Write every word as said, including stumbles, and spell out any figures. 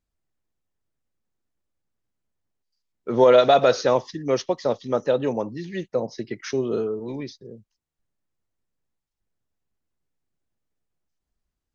Voilà, bah, bah c'est un film, je crois que c'est un film interdit au moins de dix-huit, hein. C'est quelque chose, euh, oui, oui, c'est.